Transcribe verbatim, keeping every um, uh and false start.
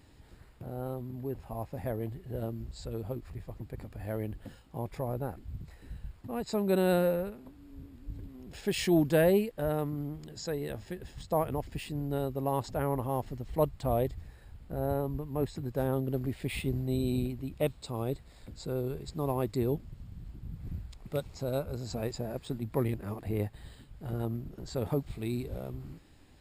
um, with half a herring, um, so hopefully if I can pick up a herring I'll try that. Right, so I'm gonna fish all day, um, say uh, starting off fishing uh, the last hour and a half of the flood tide, um, but most of the day I'm going to be fishing the, the ebb tide, so it's not ideal, but uh, as I say, it's absolutely brilliant out here, um, so hopefully um,